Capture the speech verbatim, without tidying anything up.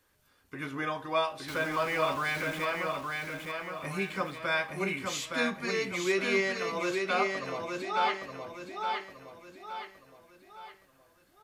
Because we don't go out and spend money on a brand new camera, on a brand new camera, and he comes back, what are you, stupid, you idiot, and all this stuff, and all this stuff, and all this stuff.